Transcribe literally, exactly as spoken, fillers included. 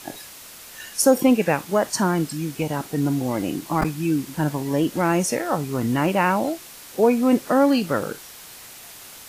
So think about, what time do you get up in the morning? Are you kind of a late riser? Are you a night owl? Or are you an early bird?